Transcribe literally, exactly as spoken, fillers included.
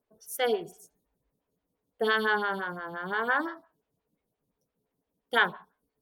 seis. Tá. Tá.